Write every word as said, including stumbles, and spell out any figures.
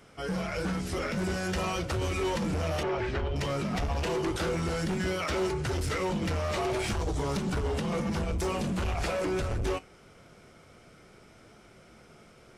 يعرف علينا قولونا يوم العرب كل يعد دفعونا حرب الدول ما تنطح الا